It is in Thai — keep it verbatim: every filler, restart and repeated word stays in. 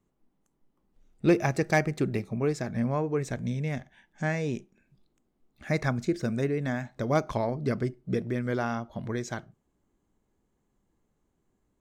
เลยอาจจะกลายเป็นจุดเด่นของบริษัทนะว่าบริษัทนี้เนี่ยให้ให้ทำอาชีพเสริมได้ด้วยนะแต่ว่าขออย่าไปเบียดเบียนเวลาของบริษัท